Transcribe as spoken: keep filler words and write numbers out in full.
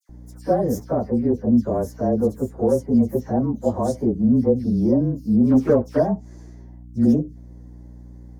Der starter gruppen Darkside of the Force i nittifem, og har siden debuten i nittiåtte blitt